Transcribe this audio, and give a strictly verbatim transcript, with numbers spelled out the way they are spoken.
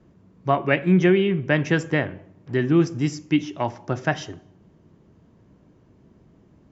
but when injury benches them they lose this pitch of perfection